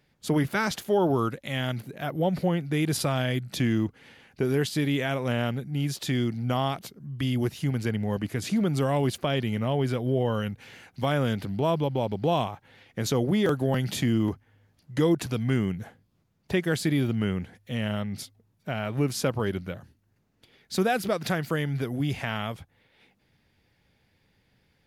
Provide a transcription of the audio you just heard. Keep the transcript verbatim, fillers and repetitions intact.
So we fast forward, and at one point they decide to that their city, Attilan, needs to not be with humans anymore because humans are always fighting and always at war and violent and blah, blah, blah, blah, blah. And so we are going to go to the moon, take our city to the moon, and uh, live separated there. So that's about the time frame that we have.